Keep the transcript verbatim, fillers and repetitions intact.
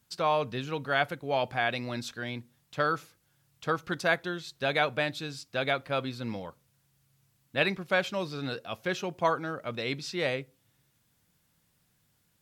install digital graphic wall padding, windscreen, turf, turf protectors, dugout benches, dugout cubbies, and more. Netting Professionals is an official partner of the A B C A.